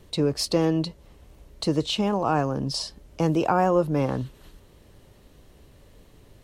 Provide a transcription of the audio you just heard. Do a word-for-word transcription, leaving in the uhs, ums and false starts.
to extend to the Channel Islands and the Isle of Man.